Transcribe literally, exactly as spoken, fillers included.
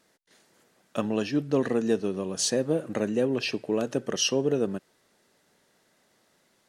Amb l'ajut del ratllador de la ceba ratlleu la xocolata per sobre de manera